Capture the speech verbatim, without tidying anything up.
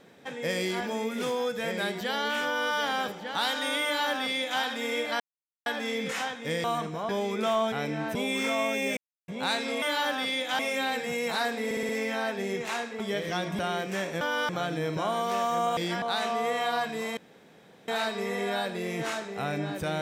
এই মৌলুদ নাজাফ আলী আলী আলী আলী মৌলুদ আনতি আলী আলী আলী আলী আলী ये खानदान मालूम अली अली अली अली अंत